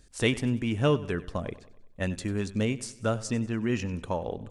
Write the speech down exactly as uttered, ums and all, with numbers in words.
Satan beheld their plight, and to his mates thus in derision called,